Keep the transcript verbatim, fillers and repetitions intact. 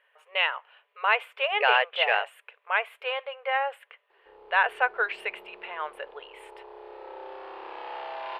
Now, my standing gotcha. desk, my standing desk, that sucker's sixty pounds at least.